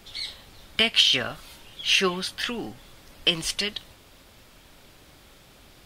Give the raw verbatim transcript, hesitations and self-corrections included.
Texture shows through instead